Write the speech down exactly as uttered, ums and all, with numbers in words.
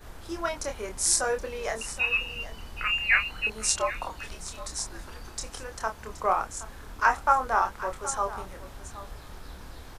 He went ahead soberly and slowly, and he stopped completely to sniff at a particular tuft of grass. I found out what was helping him.